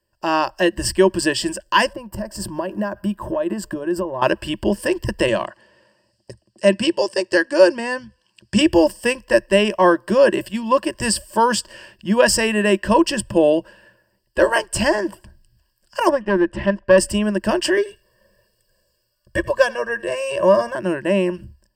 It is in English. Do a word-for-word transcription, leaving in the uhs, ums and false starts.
uh, at the skill positions, I think Texas might not be quite as good as a lot of people think that they are. And people think they're good, man. People think that they are good. If you look at this first U S A Today coaches poll, they're ranked tenth. I don't think they're the tenth best team in the country. People got Notre Dame. Well, not Notre Dame.